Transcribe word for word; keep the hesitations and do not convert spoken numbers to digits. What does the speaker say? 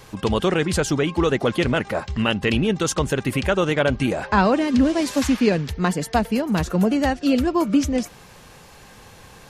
Automotor revisa su vehículo de cualquier marca. Mantenimientos con certificado de garantía. Ahora nueva exposición, más espacio, más comodidad y el nuevo Business